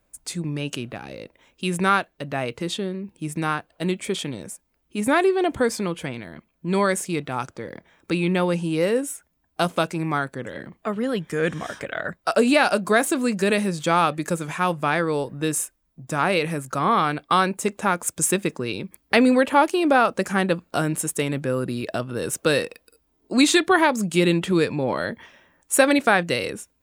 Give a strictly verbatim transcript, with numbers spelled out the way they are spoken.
to make a diet. He's not a dietitian. He's not a nutritionist. He's not even a personal trainer, nor is he a doctor. But you know what he is? A fucking marketer. A really good marketer. Uh, yeah, aggressively good at his job because of how viral this diet has gone on TikTok specifically. I mean, we're talking about the kind of unsustainability of this, but we should perhaps get into it more. seventy-five days.